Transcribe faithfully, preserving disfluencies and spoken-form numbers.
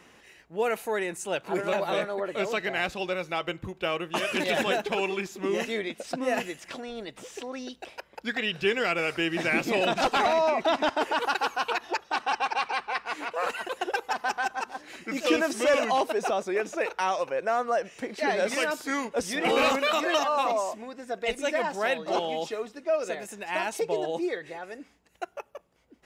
What a Freudian slip. I don't, know, I don't know where to go. It's like an that. asshole that has not been pooped out of yet. It's yeah. just like totally smooth. Yeah. Dude, it's smooth, yeah. it's clean, it's sleek. You could eat dinner out of that baby's asshole. You so could have smooth. said off its asshole. You had to say out of it. Now I'm like picturing yeah, this. It's like soup. A you didn't have to be smooth as a baby's asshole. It's like asshole. a bread bowl. You chose to go there. It's like it's an Stop ass bowl. Stop kicking the beer, Gavin.